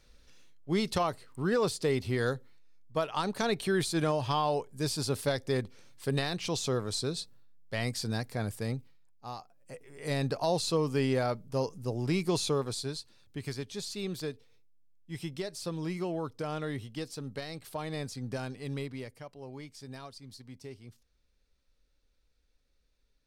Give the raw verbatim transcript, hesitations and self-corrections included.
We talk real estate here, but I'm kind of curious to know how this has affected financial services, banks and that kind of thing, uh, and also the, uh, the the legal services, because it just seems that you could get some legal work done or you could get some bank financing done in maybe a couple of weeks, and now it seems to be taking